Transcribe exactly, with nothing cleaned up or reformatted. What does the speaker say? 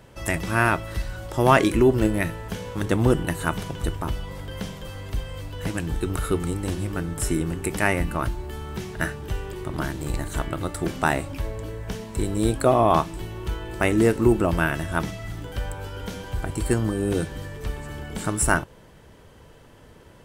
แต่งภาพเพราะว่าอีกรูปนึงอ่ะมันจะมืดนะครับผมจะปรับให้มันอึมครึมนิดนึงให้มันสีมันใกล้ๆกันก่อนอ่ะประมาณนี้นะครับแล้วก็ถูกไปทีนี้ก็ไปเลือกรูปเรามานะครับไปที่เครื่องมือคำสั่ง